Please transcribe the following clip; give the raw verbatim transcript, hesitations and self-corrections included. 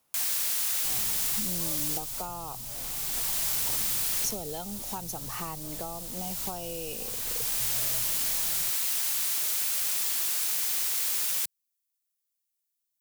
อืมแล้วก็ส่วนเรื่องความสัมพันธ์ก็ไม่ค่อย